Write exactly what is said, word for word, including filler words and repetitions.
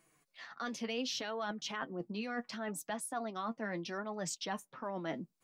On today's show, I'm chatting with New York Times bestselling author and journalist Jeff Pearlman.